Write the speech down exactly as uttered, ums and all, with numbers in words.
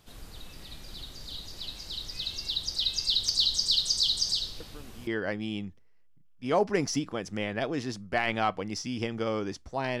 From here, I mean, the opening sequence, man, that was just bang up when you see him go to this planet.